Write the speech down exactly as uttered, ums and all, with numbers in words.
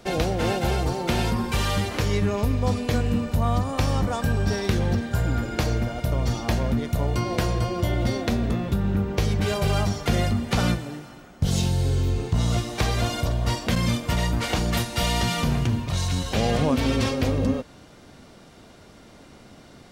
이름 없는 바람대요 내가 떠나버리고 이별 앞에 땅을 치르라 오늘